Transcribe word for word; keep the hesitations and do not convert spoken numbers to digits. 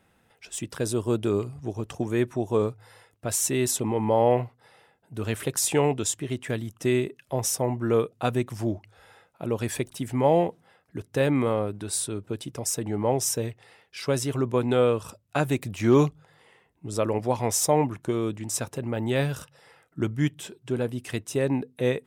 Je suis très heureux de vous retrouver pour euh, passer ce moment de réflexion, de spiritualité ensemble avec vous. Alors effectivement, le thème de ce petit enseignement, c'est « Choisir le bonheur avec Dieu ». Nous allons voir ensemble que, d'une certaine manière, le but de la vie chrétienne est